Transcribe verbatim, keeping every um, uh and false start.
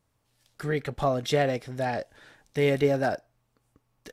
Greek apologetic that the idea that